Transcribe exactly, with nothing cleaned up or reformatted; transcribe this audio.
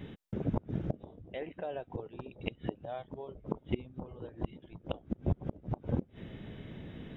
El caracolí es el árbol símbolo del distrito.